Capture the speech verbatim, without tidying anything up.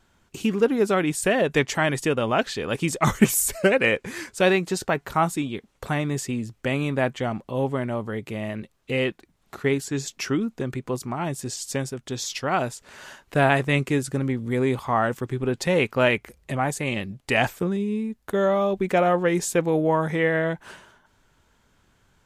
he literally has already said they're trying to steal the election. Like, he's already said it. So I think just by constantly playing this, he's banging that drum over and over again, it creates this truth in people's minds, this sense of distrust that I think is going to be really hard for people to take. Like, am I saying definitely, girl, we got to erase civil war here?